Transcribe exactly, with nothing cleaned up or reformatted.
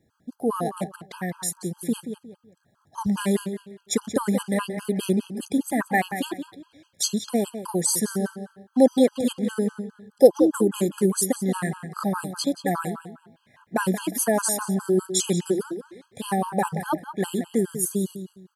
của Avatar tiếng Việt. Hôm nay, chúng tôi hôm nay gửi đến quý thính giả bài viết Trí tuệ cổ xưa, một niệm thiện lương cũng đủ để cứu dân làng khỏi chết đói. Bài viết do Song Ngư truyền ngữ theo bản gốc lấy từ Di.